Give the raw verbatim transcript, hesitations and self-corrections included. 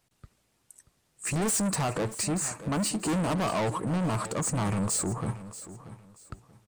Viele sind tagaktiv, manche gehen aber auch in der Nacht auf Nahrungssuche.